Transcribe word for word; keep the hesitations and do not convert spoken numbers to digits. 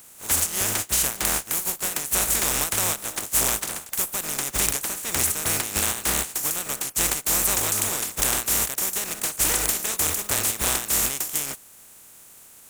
Usiacha luku kani safi wa mata watakufuata. Topa nimepiga safi mistari ni nane. Bwana ndo kicheki kwanza watu waitane. Katoja nikasiri kidogo tu kanibane. Ni king